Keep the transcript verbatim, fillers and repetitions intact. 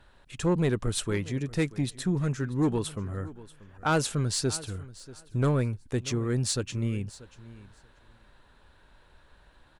She told me to persuade you to take these two hundred rubles from her, as from a sister, knowing that you are in such need.